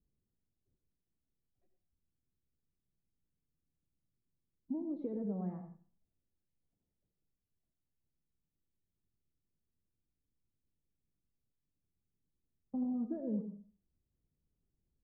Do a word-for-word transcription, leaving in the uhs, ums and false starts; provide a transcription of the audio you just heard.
哦，学的什么呀？哦，这你